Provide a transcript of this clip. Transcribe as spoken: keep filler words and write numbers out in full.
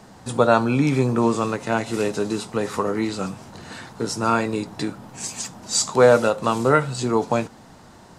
But I'm leaving those on the calculator display for a reason, because now I need to square that number, zero point